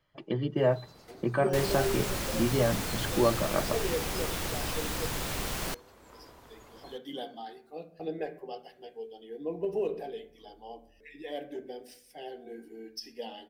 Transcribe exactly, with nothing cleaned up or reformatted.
egiteak ekar dezake bidean eskuak harrapatu. Hogy a dilemmáikat, hanem megpróbálták megoldani önmagukban. Volt elég dilemma. Egy erdőben felnövő cigány